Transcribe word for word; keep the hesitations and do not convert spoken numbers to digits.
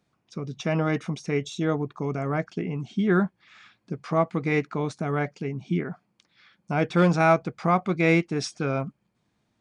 So the generate from stage zero would go directly in here. The propagate goes directly in here. Now it turns out the propagate is the